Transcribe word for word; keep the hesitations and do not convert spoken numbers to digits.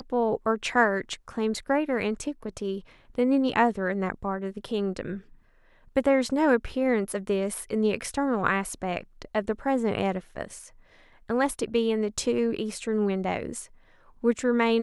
temple or church claims greater antiquity than any other in that part of the kingdom. But there is no appearance of this in the external aspect of the present edifice, unless it be in the two eastern windows, which remain